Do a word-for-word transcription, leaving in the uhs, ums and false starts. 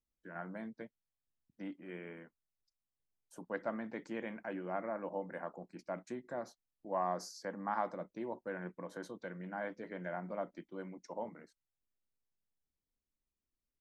Finalmente, di- eh, supuestamente quieren ayudar a los hombres a conquistar chicas o a ser más atractivos, pero en el proceso termina este generando la actitud de muchos hombres.